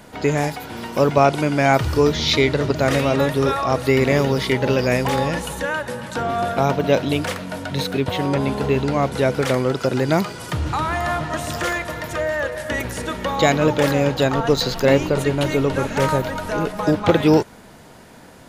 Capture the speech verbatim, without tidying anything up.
हैं और बाद में मैं आपको शेडर बताने वाला हूँ। जो आप देख रहे हैं वो शेडर लगाए हुए हैं। आप लिंक डिस्क्रिप्शन में लिंक दे दूँगा, आप जाकर डाउनलोड कर लेना। चैनल पे नए हो चैनल को सब्सक्राइब कर देना। चलो बढ़ते हैं। ऊपर जो